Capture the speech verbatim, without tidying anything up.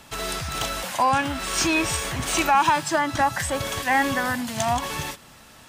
Und sie, sie war halt so ein Toxic Friend und ja.